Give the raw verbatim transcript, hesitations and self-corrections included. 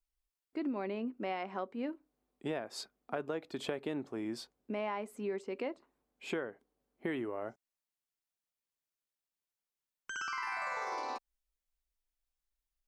Good morning. May I help you? Yes, I'd like to check in, please. May I see your ticket? Sure. Here you are.